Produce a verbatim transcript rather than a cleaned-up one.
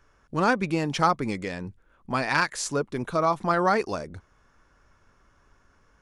When I began chopping again, my axe slipped and cut off my right leg.